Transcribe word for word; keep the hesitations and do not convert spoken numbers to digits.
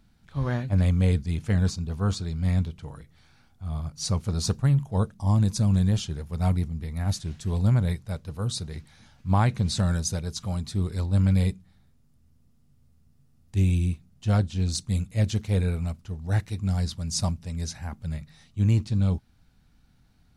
Correct. And they made the fairness and diversity mandatory. Uh, so for the Supreme Court, on its own initiative, without even being asked to, to eliminate that diversity, my concern is that it's going to eliminate the judges being educated enough to recognize when something is happening. You need to know